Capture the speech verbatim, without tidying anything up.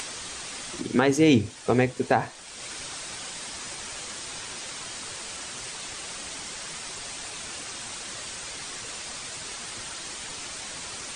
Mas e aí, como é que tu tá?